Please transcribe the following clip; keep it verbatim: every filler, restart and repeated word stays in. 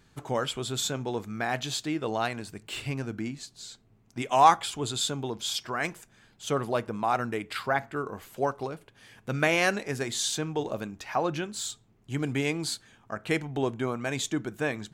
of course, was a symbol of majesty. The lion is the king of the beasts. The ox was a symbol of strength, sort of like the modern-day tractor or forklift. The man is a symbol of intelligence. Human beings are capable of doing many stupid things,